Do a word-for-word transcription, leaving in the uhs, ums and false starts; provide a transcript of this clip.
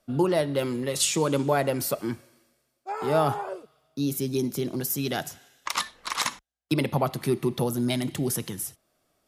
bullet them, let's show them boy them something. Yo, easy gentin, wanna see that? Give me the power to kill two thousand men in two seconds.